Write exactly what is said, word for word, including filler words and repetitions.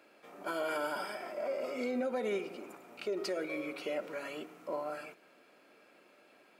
Uh, nobody can tell you you can't write or